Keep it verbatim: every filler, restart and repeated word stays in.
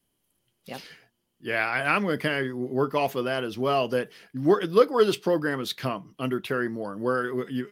Yeah. Yeah, and I'm going to kind of work off of that as well, that we're, look where this program has come under Terry Moore, and where you